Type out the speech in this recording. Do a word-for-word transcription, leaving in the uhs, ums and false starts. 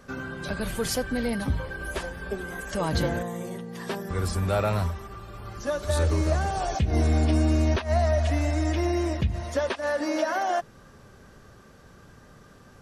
अगर फुर्सत मिले ना तो आ जाना। अगर जिंदा रहना तो जरूर आना।